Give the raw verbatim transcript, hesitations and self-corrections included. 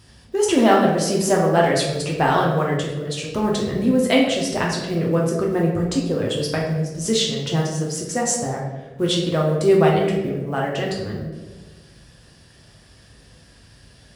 Mister Hale had received several letters from Mister Bell and one or two from Mister Thornton, and he was anxious to ascertain at once a good many particulars respecting his position and chances of success there, which he could only do by an interview with the latter gentleman.